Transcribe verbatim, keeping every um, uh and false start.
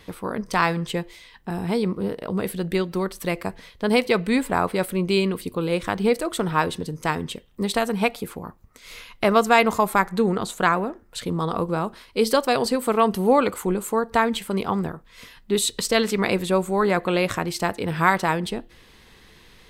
voor een tuintje, uh, he, je, om even dat beeld door te trekken, dan heeft jouw buurvrouw of jouw vriendin of je collega, die heeft ook zo'n huis met een tuintje. En er staat een hekje voor. En wat wij nogal vaak doen als vrouwen, misschien mannen ook wel, is dat wij ons heel verantwoordelijk voelen voor het tuintje van die ander. Dus stel het je maar even zo voor, jouw collega die staat in haar tuintje.